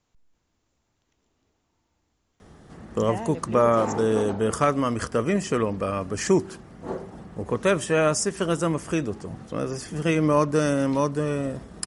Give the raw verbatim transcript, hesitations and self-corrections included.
הרב קוק באחד מהמכתבים שלו, בשו"ת, הוא כותב שהספר הזה מפחיד אותו. זאת אומרת, זה ספר מאוד, מאוד